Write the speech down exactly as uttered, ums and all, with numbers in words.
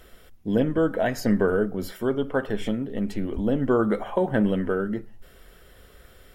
Limburg-Isenburg was further partitioned into Limburg-Hohenlimburg